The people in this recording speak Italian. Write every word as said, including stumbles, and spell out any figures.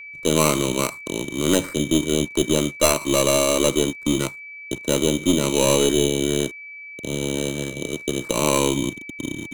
mano, ma non è semplicemente piantarla la, la piantina, perché la piantina può avere, eh, che ne so,